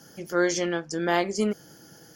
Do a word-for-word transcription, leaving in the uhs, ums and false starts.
version of the magazine